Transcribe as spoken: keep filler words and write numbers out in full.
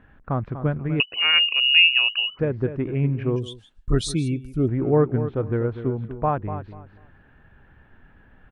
Consequently, it is said that the angels perceive through the organs of their assumed bodies.